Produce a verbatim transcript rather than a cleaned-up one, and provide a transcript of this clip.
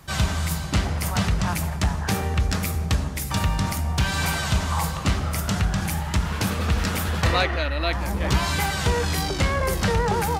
I like that, I like that, okay.